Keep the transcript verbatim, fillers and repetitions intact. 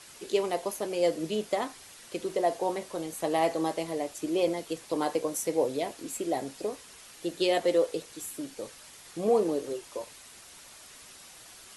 que es una cosa media durita, que tú te la comes con ensalada de tomates a la chilena, que es tomate con cebolla y cilantro, que queda pero exquisito, muy muy rico.